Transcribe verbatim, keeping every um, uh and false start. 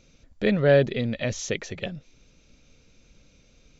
Been read in S six again.